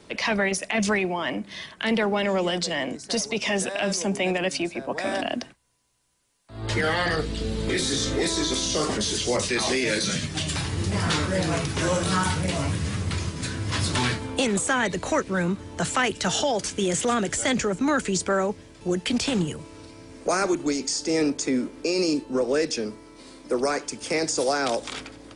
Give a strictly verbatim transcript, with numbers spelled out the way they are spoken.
It covers everyone under one religion just because of something that a few people committed. Your Honor, this is this is a circus, is what this is. Not really. Not really. Inside the courtroom, the fight to halt the Islamic Center of Murfreesboro would continue. Why would we extend to any religion the right to cancel out